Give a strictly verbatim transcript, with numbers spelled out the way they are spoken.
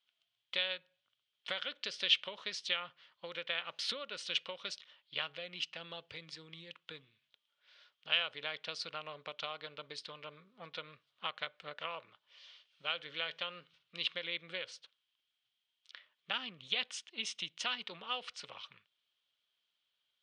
Der verrückteste Spruch ist ja, oder der absurdeste Spruch ist, ja, wenn ich dann mal pensioniert bin. Naja, vielleicht hast du dann noch ein paar Tage und dann bist du unterm, unterm Acker vergraben, weil du vielleicht dann nicht mehr leben wirst. Nein, jetzt ist die Zeit, um aufzuwachen.